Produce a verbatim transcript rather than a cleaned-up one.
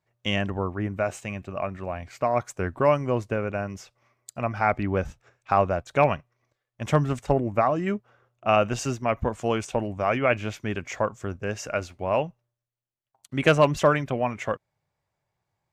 and we're reinvesting into the underlying stocks. They're growing those dividends, and I'm happy with how that's going. In terms of total value, uh, this is my portfolio's total value. I just made a chart for this as well, because I'm starting to want to chart